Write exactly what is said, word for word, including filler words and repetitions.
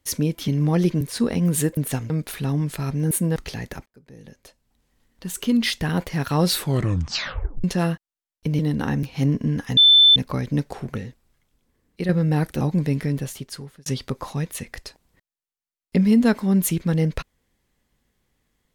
Das Mädchen molligen, zu eng sitzend samt im pflaumenfarbenen Snip-Kleid abgebildet. Das Kind starrt herausfordernd unter, in den in einem Händen eine goldene Kugel. Eda bemerkt Augenwinkeln, dass die Zofe sich bekreuzigt. Im Hintergrund sieht man den